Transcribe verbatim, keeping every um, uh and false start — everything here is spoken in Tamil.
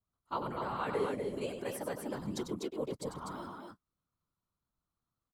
அவனோட ஆடு பிரசவத்துல அஞ்சு குட்டி போட்டுச்சா.